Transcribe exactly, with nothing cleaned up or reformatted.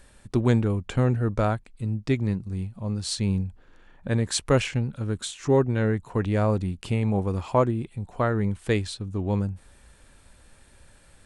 at the window turned her back indignantly on the scene. An expression of extraordinary cordiality came over the haughty, inquiring face of the woman.